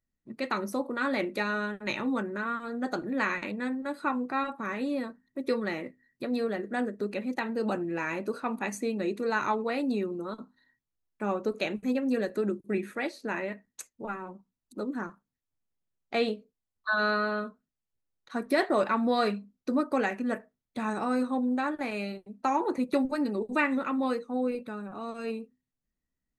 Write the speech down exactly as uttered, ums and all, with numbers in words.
cái tần số của nó làm cho não mình nó nó tỉnh lại, nó nó không có phải, nói chung là giống như là lúc đó là tôi cảm thấy tâm tôi bình lại, tôi không phải suy nghĩ, tôi lo âu quá nhiều nữa, rồi tôi cảm thấy giống như là tôi được refresh lại á. Wow, đúng thật. Ê, à, thôi chết rồi ông ơi, tôi mới coi lại cái lịch. Trời ơi, hôm đó là toán và thi chung với người ngữ văn nữa ông ơi, thôi trời ơi.